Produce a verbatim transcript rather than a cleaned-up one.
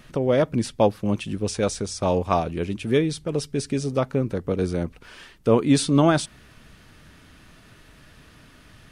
Então é a principal fonte de você acessar o rádio. A gente vê isso pelas pesquisas da Cantar, por exemplo. Então isso não é